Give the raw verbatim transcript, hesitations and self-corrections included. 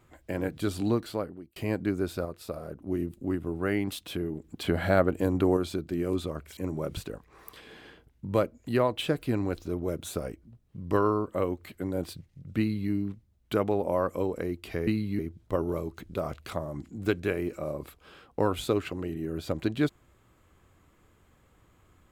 and it just looks like we can't do this outside. We've we've arranged to to have it indoors at the Ozarks in Webster. But y'all check in with the website, Burr Oak, and that's B U R R O A K, B U Baroque dot com, the day of, or social media or something. Just